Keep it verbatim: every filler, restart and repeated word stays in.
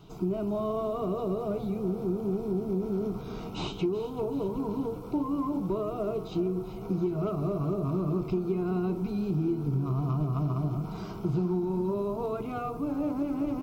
Немаю, що побачив, як я бідна, з горя